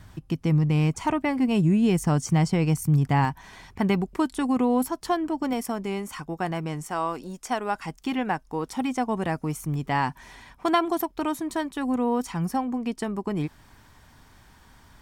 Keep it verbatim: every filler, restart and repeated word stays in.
있기 때문에 차로 변경에 유의해서 지나셔야겠습니다. 반대 목포 쪽으로 서천 부근에서는 사고가 나면서 이 차로와 갓길을 막고 처리 작업을 하고 있습니다. 호남고속도로 순천 쪽으로 장성분기점 부근 일